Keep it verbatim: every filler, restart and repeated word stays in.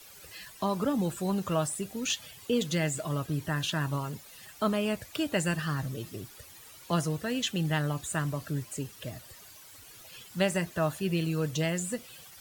A Gramophon klasszikus és jazz alapításában, amelyet kétezer-háromig vitt. Azóta is minden lapszámba küld cikket. Vezette a Fidelio Jazz